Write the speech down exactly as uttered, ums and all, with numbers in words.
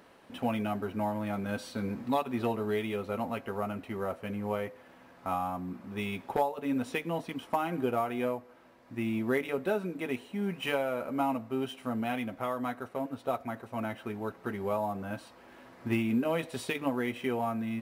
twenty numbers normally on this, and a lot of these older radios I don't like to run them too rough anyway. Um, the quality in the signal seems fine, good audio. The radio doesn't get a huge uh, amount of boost from adding a power microphone. The stock microphone actually worked pretty well on this. The noise to signal ratio on these